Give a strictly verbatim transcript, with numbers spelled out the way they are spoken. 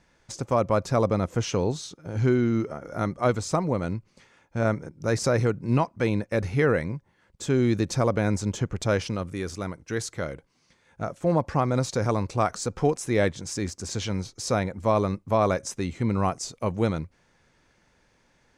Justified by Taliban officials who, um, over some women, um, they say had not been adhering to the Taliban's interpretation of the Islamic dress code. Uh, former Prime Minister Helen Clark supports the agency's decisions, saying it viol- violates the human rights of women.